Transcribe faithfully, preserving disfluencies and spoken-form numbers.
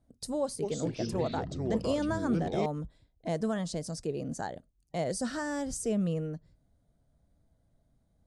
två stycken olika trådar. trådar. Den ena handlade mm. om, eh, då var det en tjej som skrev in så här, eh, så här ser min